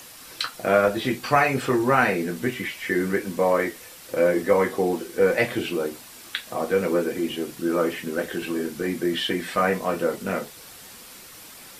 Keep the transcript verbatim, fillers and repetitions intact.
Uh, this is Praying for Rain, a British tune written by uh, a guy called uh, Eckersley. I don't know whether he's a relation of Eckersley of B B C fame, I don't know.